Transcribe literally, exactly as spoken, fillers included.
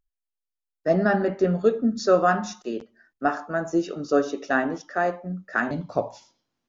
Wenn man mit dem Rücken zur Wand steht, macht man sich um solche Kleinigkeiten keinen Kopf.